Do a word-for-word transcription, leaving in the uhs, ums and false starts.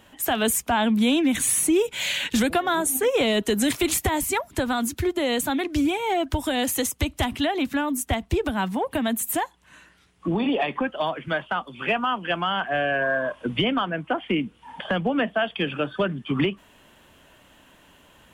Ça va super bien, merci. Je veux commencer euh, te dire félicitations. Tu as vendu plus de cent mille billets pour euh, ce spectacle-là, Les Fleurs du tapis. Bravo, comment tu te sens? Oui, écoute, on, je me sens vraiment, vraiment euh, bien, mais en même temps, c'est, c'est un beau message que je reçois du public.